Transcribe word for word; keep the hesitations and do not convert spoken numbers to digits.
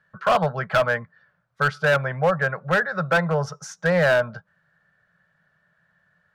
probably coming for Stanley Morgan. Where do the Bengals stand